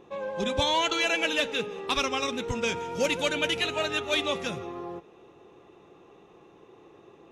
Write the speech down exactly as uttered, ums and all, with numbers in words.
ഒരുപാട് ഉയരങ്ങളിലേക്ക് അവർ വളർന്നിട്ടുണ്ട്. കോഴിക്കോട് മെഡിക്കൽ കോളേജിൽ പോയി നോക്ക്.